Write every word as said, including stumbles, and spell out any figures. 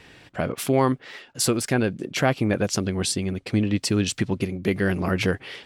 private forum. So it was kind of tracking that. That's something we're seeing in the community too, just people getting bigger and larger.